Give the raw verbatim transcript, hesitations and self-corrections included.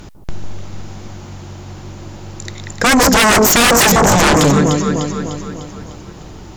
Как сделать сайт из бумаги?